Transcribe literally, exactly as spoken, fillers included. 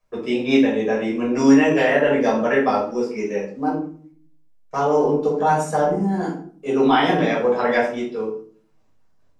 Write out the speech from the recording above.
tinggi tadi tadi menunya kayak dari gambarnya bagus gitu ya. Cuman kalau untuk rasanya ya lumayan lah ya buat harga segitu.